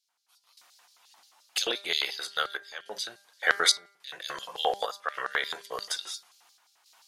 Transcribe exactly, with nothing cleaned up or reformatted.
Kelly Gay has noted Hamilton, Harrison, and Emma Hall as primary influences.